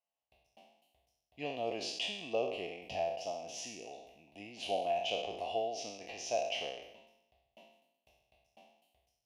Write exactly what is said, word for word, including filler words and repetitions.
You'll notice two locating tabs on the seal. These will match up with the holes in the cassette tray.